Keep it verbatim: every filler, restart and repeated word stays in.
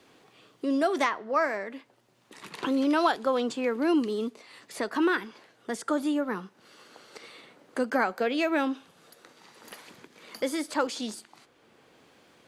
You know that word. And you know what going to your room means. So come on, let's go to your room. Good girl, go to your room. This is Toshi's